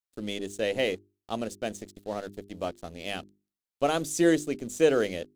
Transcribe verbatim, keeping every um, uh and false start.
for me to say, hey, I'm going to spend six thousand four hundred fifty bucks on the amp. But I'm seriously considering it